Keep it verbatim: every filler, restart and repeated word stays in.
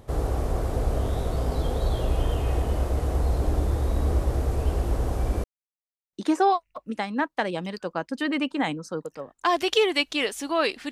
いけそうみたいになったらやめるとか、途中でできないの？そういうことは。あ、できるできる。すごいフ